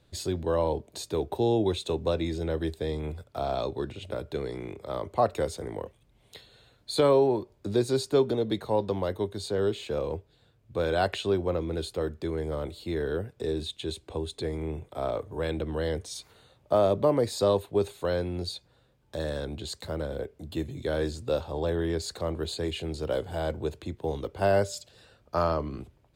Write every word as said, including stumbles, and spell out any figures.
Obviously, we're all still cool. We're still buddies and everything. Uh, we're just not doing um, podcasts anymore. So this is still going to be called the Michael Caceres Show. But actually what I'm going to start doing on here is just posting uh, random rants uh, by myself with friends and just kind of give you guys the hilarious conversations that I've had with people in the past. Um,